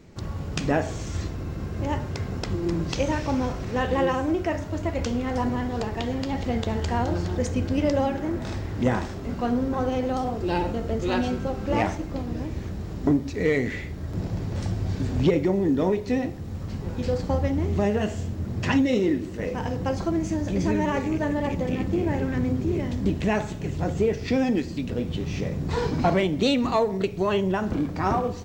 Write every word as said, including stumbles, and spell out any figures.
Das. Era, era como la, la, la única respuesta que tenía a la mano la academia frente al caos, restituir el orden, ja. Con un modelo Klar, de pensamiento clásico. Ja. ¿No? Und äh, wir jungen Leute, ¿y los jóvenes? War das keine Hilfe. Para, para los jóvenes esa no era ayuda, no era alternativa, era una mentira. Die Klassik, es war sehr schön, die griechische. Aber in dem Augenblick, wo ein Land im Chaos